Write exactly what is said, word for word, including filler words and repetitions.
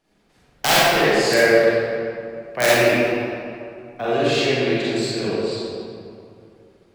After it served, Pioneer, Aleutian Region Schools.